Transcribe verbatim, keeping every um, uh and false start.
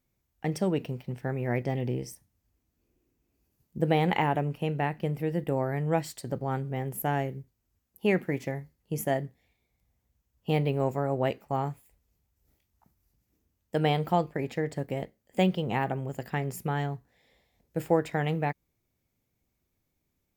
until we can confirm your identities." The man Adam came back in through the door and rushed to the blond man's side. "Here, preacher," he said, handing over a white cloth. The man called preacher took it, thanking Adam with a kind smile, before turning back